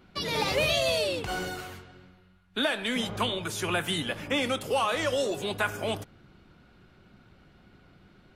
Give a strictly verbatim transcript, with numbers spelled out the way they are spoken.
La nuit tombe sur la ville et nos trois héros vont affronter...